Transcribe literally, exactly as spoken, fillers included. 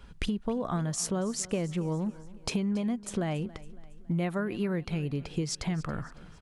People on a slow schedule, ten minutes late, never irritated his temper.